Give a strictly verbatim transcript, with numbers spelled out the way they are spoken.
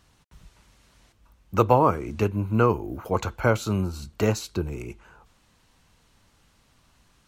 The boy didn't know what a person's destiny